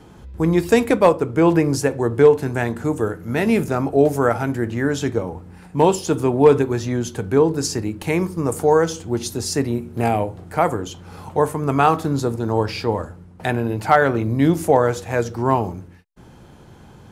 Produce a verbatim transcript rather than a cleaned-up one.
When you think about the buildings that were built in Vancouver, many of them over a hundred years ago, most of the wood that was used to build the city came from the forest which the city now covers, or from the mountains of the North Shore. And an entirely new forest has grown.